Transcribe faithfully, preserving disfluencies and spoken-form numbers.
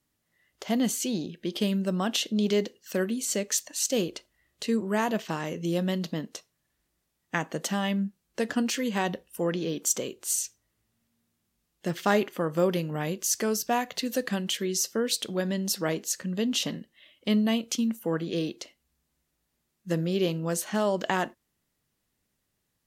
Tennessee became the much-needed thirty-sixth state to ratify the amendment. At the time, the country had forty-eight states. The fight for voting rights goes back to the country's first Women's Rights Convention in nineteen forty-eight. The meeting was held at